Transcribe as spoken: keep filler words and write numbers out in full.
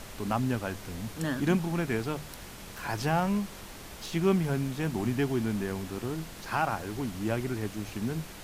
또 남녀 갈등 네. 이런 부분에 대해서 가장 지금 현재 논의되고 있는 내용들을 잘 알고 이야기를 해줄 수 있는